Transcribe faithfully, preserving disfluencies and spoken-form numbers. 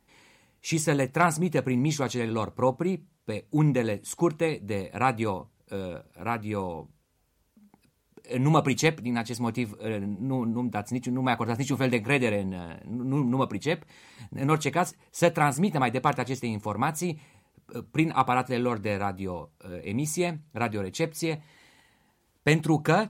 și să le transmită prin mijloacele lor proprii, pe undele scurte de radio, radio nu mă pricep, din acest motiv nu, nu, dați niciun, nu mai acordați niciun fel de încredere, în, nu, nu mă pricep, în orice caz să transmită mai departe aceste informații prin aparatele lor de radioemisie, radiorecepție, pentru că